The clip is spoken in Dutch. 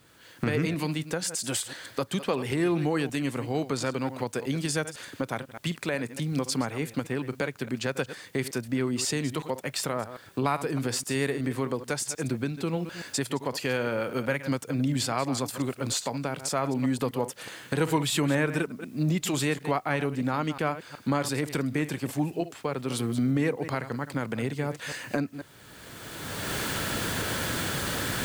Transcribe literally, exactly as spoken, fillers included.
bij mm-hmm. een van die tests. Dus dat doet wel heel mooie dingen voor Hope. Ze hebben ook wat ingezet met haar piepkleine team dat ze maar heeft, met heel beperkte budgetten, heeft het B O I C nu toch wat extra laten investeren in bijvoorbeeld tests in de windtunnel. Ze heeft ook wat gewerkt met een nieuw zadel. Ze had vroeger een standaard zadel, nu is dat wat revolutionairder. Niet zozeer qua aerodynamica, maar ze heeft er een beter gevoel op, waardoor ze meer op haar gemak naar beneden gaat. En